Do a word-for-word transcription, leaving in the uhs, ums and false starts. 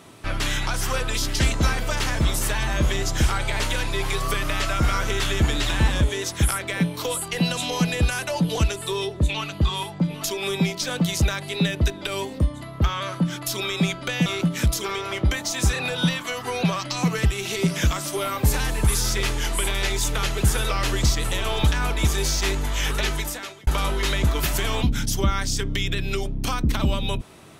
I swear the street life will have you savage. I got young niggas for that, I'm out here living lavish. I got caught in the morning, I don't wanna go, wanna go. Too many junkies knocking at the door. Uh, too many bags, too many bitches in the living room, I already hit. I swear I'm tired of this shit, but I ain't stopping till I reach it. Elm Audis and shit. Every time we bout, we make a film. Swear I should be the new Pac, how I'm a